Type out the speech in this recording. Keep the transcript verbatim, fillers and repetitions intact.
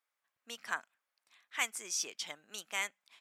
みかん，汉字写成蜜柑，